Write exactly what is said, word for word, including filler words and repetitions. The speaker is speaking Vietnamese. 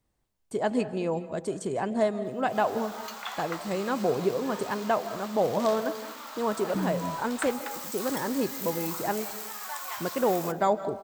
Chị ăn thịt nhiều và chị chỉ ăn thêm những loại đậu thôi. Tại vì thấy nó bổ dưỡng và chị ăn đậu nó bổ hơn á. Nhưng mà chị vẫn phải ăn xem chị vẫn phải ăn thịt bởi vì chị ăn mấy cái đồ mà rau củ